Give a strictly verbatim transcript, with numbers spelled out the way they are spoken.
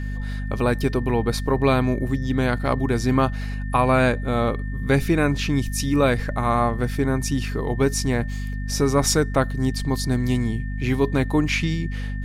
V létě to bylo bez problému, uvidíme, jaká bude zima, ale ve finančních cílech a ve financích obecně se zase tak nic moc nemění. Život nekončí,